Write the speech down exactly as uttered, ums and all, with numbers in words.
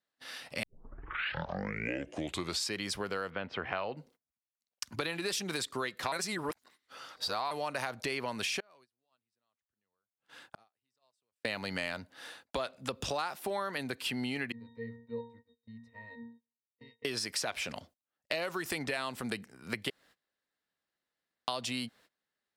and local to the cities where their events are held. But in addition to this great college, so I wanted to have Dave on the show. He's one, he's an entrepreneur. Uh, he's also a family man. But the platform and the community that they've built through the D ten is exceptional. Everything down from the the technology